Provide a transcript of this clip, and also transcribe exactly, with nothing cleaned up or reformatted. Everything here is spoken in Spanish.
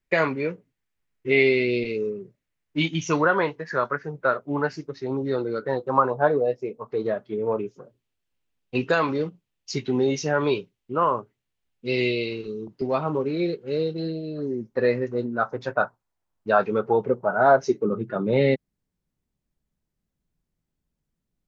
Cambio, eh, y, y seguramente se va a presentar una situación en mi vida donde voy a tener que manejar y voy a decir, ok, ya, quiero morir. Pues. En cambio, si tú me dices a mí, no, eh, tú vas a morir el tres de la fecha tal, ya yo me puedo preparar psicológicamente.